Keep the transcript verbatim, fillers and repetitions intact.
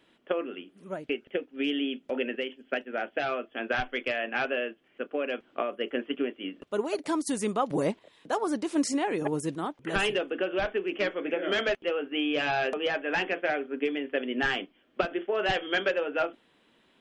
totally. Right. It took really organizations such as ourselves, Trans-Africa and others, supportive of the constituencies. But when it comes to Zimbabwe, that was a different scenario, was it not? Bless kind you. of, because we have to be careful, because yeah. remember there was the, uh, we have the Lancaster House Agreement in seventy-nine. But before that, remember there was also